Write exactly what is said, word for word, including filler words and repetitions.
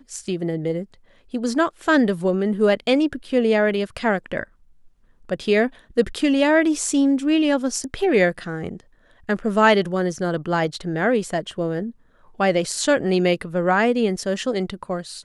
Stephen admitted. He was not fond of women who had any peculiarity of character. But here the peculiarity seemed really of a superior kind, and provided one is not obliged to marry such women, why they certainly make a variety in social intercourse.